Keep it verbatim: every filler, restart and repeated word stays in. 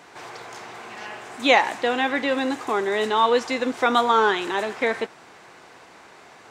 Yeah, don't ever do them in the corner, and always do them from a line. I don't care if it's